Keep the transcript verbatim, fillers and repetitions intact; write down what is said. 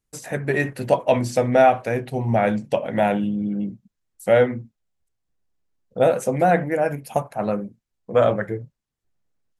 بس تحب ايه تطقم السماعه بتاعتهم مع الط... مع ال... فاهم؟ لا، سماعه كبيره عادي بتتحط على الرقبه كده.